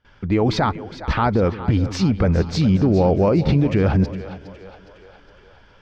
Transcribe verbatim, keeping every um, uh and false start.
留下他的笔记本的记录哦，我一听就觉得很